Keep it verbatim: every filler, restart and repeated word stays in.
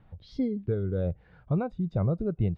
是，对不对？好，那其实讲到这个点，